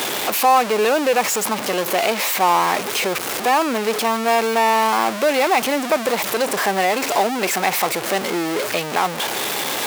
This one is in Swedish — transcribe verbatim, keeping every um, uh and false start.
Fagerlund, det är dags att snacka lite F A-cupen. Vi kan väl börja med, kan du inte bara berätta lite generellt om liksom F A-cupen i England?